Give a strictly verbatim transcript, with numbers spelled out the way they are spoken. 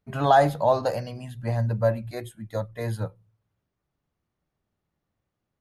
Neutralize all the enemies behind the barricades with your taser.